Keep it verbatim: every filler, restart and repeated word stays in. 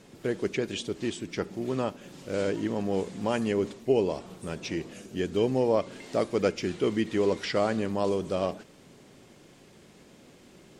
Preko četiristo tisuća kuna e, imamo manje od pola, znači je domova, tako da će to biti olakšanje malo da